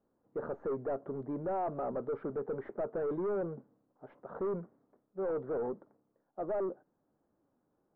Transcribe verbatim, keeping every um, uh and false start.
יחסי דת ומדינה, מעמדו של בית המשפט העליון, השטחים ועוד ועוד. אבל